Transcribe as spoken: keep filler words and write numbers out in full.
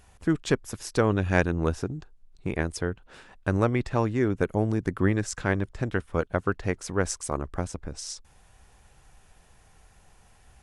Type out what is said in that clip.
"Threw chips of stone ahead and listened," he answered, "and let me tell you that only the greenest kind of tenderfoot ever takes risks on a precipice."